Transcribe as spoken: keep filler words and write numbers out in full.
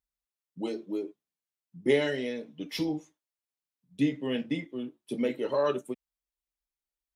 with with burying the truth deeper and deeper to make it harder for